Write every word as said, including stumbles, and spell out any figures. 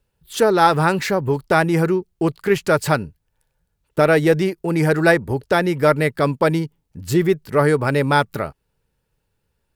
उच्च लाभांश भुक्तानीहरू उत्कृष्ट छन्, तर यदि उनीहरूलाई भुक्तानी गर्ने कम्पनी जीवित रह्यो भने मात्र।